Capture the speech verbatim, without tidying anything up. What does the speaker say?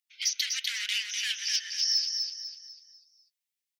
Stevedoring Services.